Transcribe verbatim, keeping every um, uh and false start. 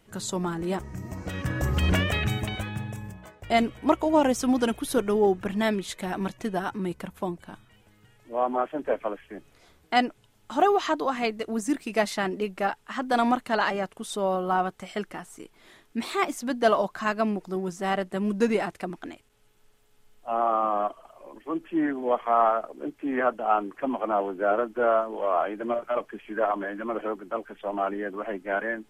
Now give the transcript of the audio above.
ka Soomaaliya. En marka ugu horeysa mudana ku soo dhawow barnaamijka martida microphone-ka. Waa maasanta Falastiin. En hore waxaad u ahayd wasiirkii gaashaandhigga haddana mar kale ayaad ku soo laabatay xilkaasi. maxaa isbedel oo kaaga muuqda wasaaradda muddadii aad ka maqnayd? Ah runtii waxa intii hadda aan ka maqnaa wasaaradda waa ciidamada qalabka sida ama ciidamada xoogga dalka Soomaaliyeed waxay gaareen